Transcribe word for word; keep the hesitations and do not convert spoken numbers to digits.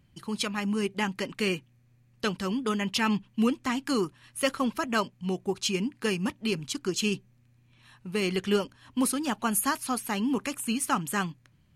không hai không đang cận kề. Tổng thống Donald Trump muốn tái cử sẽ không phát động một cuộc chiến gây mất điểm trước cử tri. Về lực lượng, một số nhà quan sát so sánh một cách dí dỏm rằng